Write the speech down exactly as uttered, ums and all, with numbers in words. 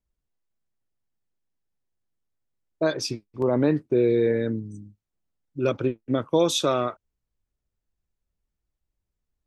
Beh, sicuramente mh, la prima cosa